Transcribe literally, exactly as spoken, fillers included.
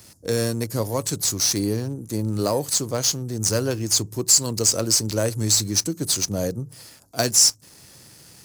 äh, eine Karotte zu schälen, den Lauch zu waschen, den Sellerie zu putzen und das alles in gleichmäßige Stücke zu schneiden, als